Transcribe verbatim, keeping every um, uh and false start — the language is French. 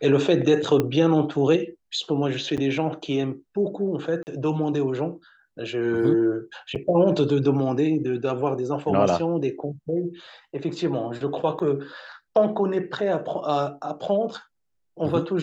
Et le fait d'être bien entouré, puisque moi je suis des gens qui aiment beaucoup en fait demander aux gens. Mhm. Je n'ai pas honte de demander, de- d'avoir des Voilà. informations, des conseils. Effectivement, je crois que tant qu'on est prêt à, appre- à apprendre, on va Mhm. toujours